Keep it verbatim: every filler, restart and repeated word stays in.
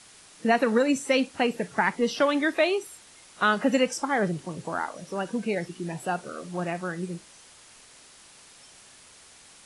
So that's a really safe place to practice showing your face, um, cause it expires in twenty-four hours. So like, who cares if you mess up or whatever, and you can